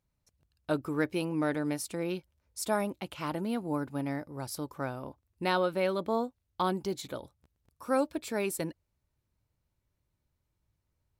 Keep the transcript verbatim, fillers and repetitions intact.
A gripping murder mystery starring Academy Award winner Russell Crowe. Now available on digital. Crowe portrays an